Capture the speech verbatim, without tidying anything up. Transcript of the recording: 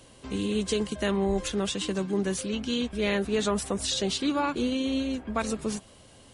I dzięki temu przenoszę się do Bundesligi, więc wyjeżdżam stąd szczęśliwa i bardzo pozytywnie.